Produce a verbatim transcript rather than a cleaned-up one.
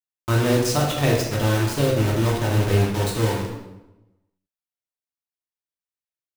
I made such haste that I am certain of not having been forestalled.